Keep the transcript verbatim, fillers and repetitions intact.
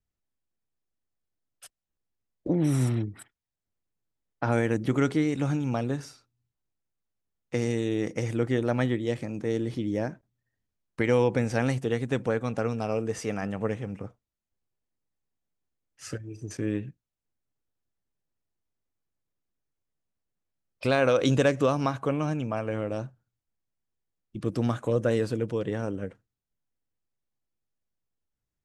Uf, a ver, yo creo que los animales eh, es lo que la mayoría de gente elegiría, pero pensar en las historias que te puede contar un árbol de cien años, por ejemplo. Sí, sí, sí. Claro, interactúas más con los animales, ¿verdad? Tipo tu mascota y eso le podrías hablar.